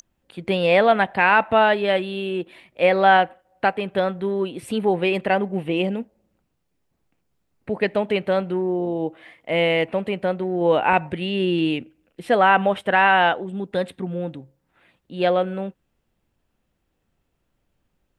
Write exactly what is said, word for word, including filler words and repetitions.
Que tem ela na capa e aí ela tá tentando se envolver, entrar no governo. Porque estão tentando estão tentando abrir, sei lá, mostrar os mutantes pro mundo. E ela não.